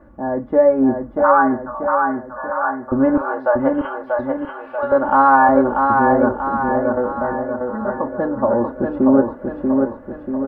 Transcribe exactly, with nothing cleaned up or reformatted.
Uh, Jay, uh, Jay, uh, Jay, for many years I had, then I, I, I, I, I, I, I, pinholes, but she would, but she would, but she would.